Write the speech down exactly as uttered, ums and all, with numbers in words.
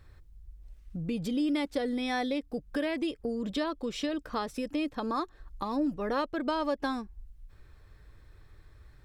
बिजली नै चलने आह्‌ले कुक्करै दी ऊर्जा कुशल खासियतें थमां अऊं बड़ा प्रभावत आं।